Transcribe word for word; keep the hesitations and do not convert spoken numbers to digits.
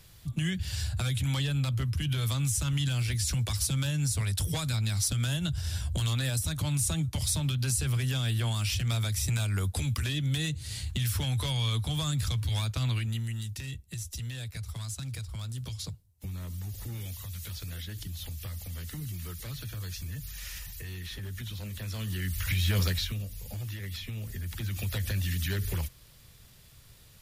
avec une moyenne d'un peu plus de vingt-cinq mille injections par semaine sur les trois dernières semaines. On en est à cinquante-cinq pour cent de décévriens ayant un schéma vaccinal complet, mais il faut encore convaincre pour atteindre une immunité estimée à quatre-vingt-cinq à quatre-vingt-dix pour cent. On a beaucoup encore de personnes âgées qui ne sont pas convaincues ou qui ne veulent pas se faire vacciner. Et chez les plus de soixante-quinze ans, il y a eu plusieurs actions en direction et des prises de contact individuelles pour leur